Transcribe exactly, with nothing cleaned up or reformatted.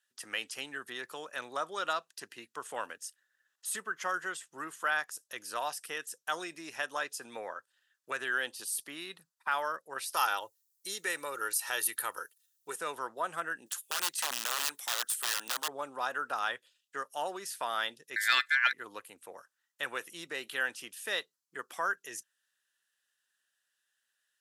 to maintain your vehicle and level it up to peak performance. Superchargers, roof racks, exhaust kits, L E D headlights, and more. Whether you're into speed, power, or style, eBay Motors has you covered. With over one hundred twenty-two million parts for your number one ride or die, you'll always find exactly what you're looking for. And with eBay Guaranteed Fit, your part is